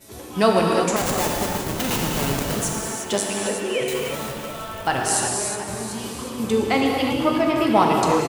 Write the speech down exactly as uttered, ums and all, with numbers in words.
No one could trust that traditional just because he is. But a son couldn't do anything crooked if he wanted to.